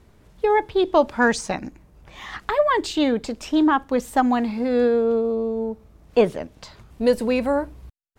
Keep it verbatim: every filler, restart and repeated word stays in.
You're a people person. I want you to team up with someone who isn't. Miz Weaver?